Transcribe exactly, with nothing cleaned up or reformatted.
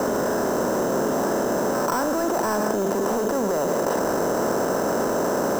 I'm going to ask you to take a risk